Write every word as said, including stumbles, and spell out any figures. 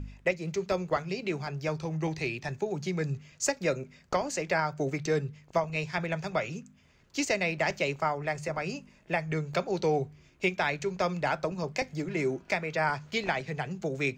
Đại diện Trung tâm Quản lý điều hành giao thông đô thị Thành phố Hồ Chí Minh xác nhận có xảy ra vụ việc trên vào ngày hai mươi lăm tháng bảy. Chiếc xe này đã chạy vào làn xe máy, làn đường cấm ô tô. Hiện tại, trung tâm đã tổng hợp các dữ liệu camera ghi lại hình ảnh vụ việc